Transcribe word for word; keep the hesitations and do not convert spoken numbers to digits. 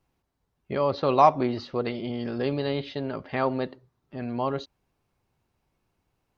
He also lobbies for the elimination of helmet and motorcycle